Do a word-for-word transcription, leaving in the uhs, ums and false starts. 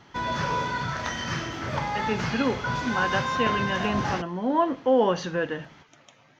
It is drûch, mar dat sil yn 'e rin fan 'e moarn oars wurde.